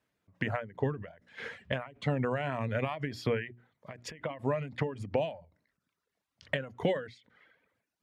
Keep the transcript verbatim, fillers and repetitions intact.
behind the quarterback. And I turned around, and obviously I take off running towards the ball. And of course,